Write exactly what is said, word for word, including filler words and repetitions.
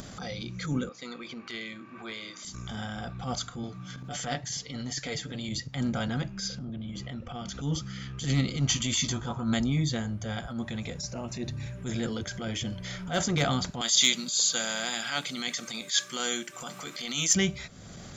a cool little thing that we can do with uh, particle effects. In this case, we're going to use N Dynamics. I'm going to use N Particles. I'm just going to introduce you to a couple of menus, and uh, and we're going to get started with a little explosion. I often get asked by students, uh, how can you make something explode quite quickly and easily?